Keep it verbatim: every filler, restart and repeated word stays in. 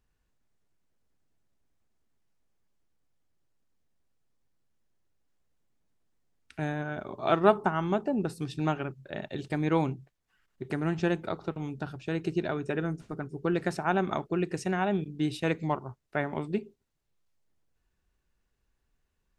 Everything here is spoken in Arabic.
آه، قربت عامة بس مش المغرب، آه، الكاميرون. الكاميرون شارك أكتر من منتخب، شارك كتير قوي تقريبا، فكان في كل كأس عالم أو كل كأسين عالم بيشارك مرة، فاهم قصدي؟